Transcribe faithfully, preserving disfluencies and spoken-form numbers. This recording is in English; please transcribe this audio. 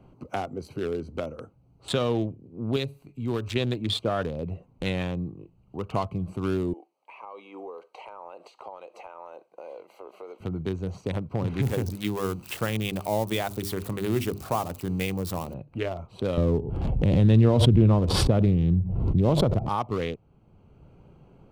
atmosphere is better. So with your gym that you started, and we're talking through how you were talent, calling it talent uh, for, for the, from the business standpoint, because you were training all the athletes that were coming. It was your product. Your name was on it. Yeah. So, and then you're also doing all the studying. You also have to operate